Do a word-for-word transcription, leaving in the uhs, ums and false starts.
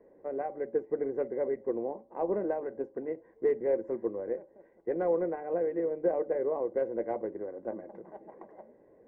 லேபில் டெஸ்ட் பண்ணி ரிசல்ட்டுக்காக வெயிட் பண்ணுவோம். அவரும் லேபில் டெஸ்ட் பண்ணி வெயிட்டுக்காக ரிசல்ட் பண்ணுவார். என்ன ஒன்று நாங்கள்லாம் வெளியே வந்து அவுட் ஆகிடுவோம், அவர் பேஷண்ட்டை காப்பாற்றிடுவார். தான் மேட்ரு.